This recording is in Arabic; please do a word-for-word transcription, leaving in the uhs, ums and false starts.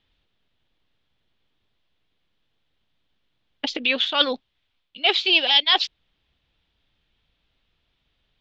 بس بيوصلوا. نفسي يبقى نفس